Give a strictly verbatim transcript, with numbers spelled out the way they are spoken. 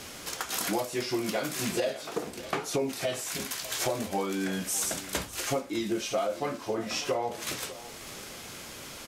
Du hast hier schon ein ganzes Set zum Testen von Holz, von Edelstahl, von Kunststoff.